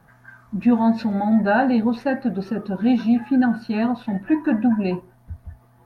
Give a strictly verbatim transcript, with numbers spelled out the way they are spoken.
Durant son mandat, les recettes de cette régie financière sont plus que doublées.